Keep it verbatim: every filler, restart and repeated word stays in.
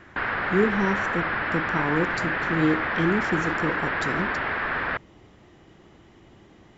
You have the, the power to create any physical object